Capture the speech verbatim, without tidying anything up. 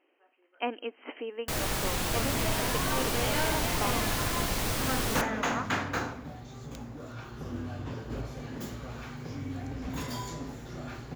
and it's filling your throat.